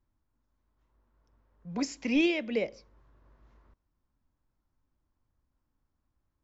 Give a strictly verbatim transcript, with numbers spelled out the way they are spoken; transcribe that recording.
быстрее блядь